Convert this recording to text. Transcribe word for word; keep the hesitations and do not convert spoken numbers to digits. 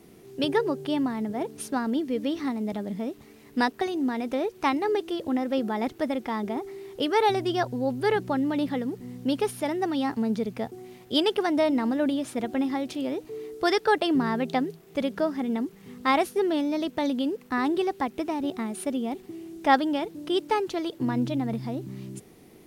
மிக முக்கியமானவர் சுவாமி விவேகானந்தர் அவர்கள். மக்களின் மனதில் தன்னம்பிக்கை உணர்வை வளர்ப்பதற்காக இவர் எழுதிய ஒவ்வொரு பொன்மொழிகளும் மிக சிறந்தமையாக அமைஞ்சிருக்கு. இன்னைக்கு வந்து நம்மளுடைய சிறப்பு நிகழ்ச்சியில் புதுக்கோட்டை மாவட்டம் திருக்கோகரணம் அரசு மேல்நிலைப்பள்ளியின் ஆங்கில பட்டதாரி ஆசிரியர் கவிஞர் கீதாஞ்சலி மன்றன் அவர்கள்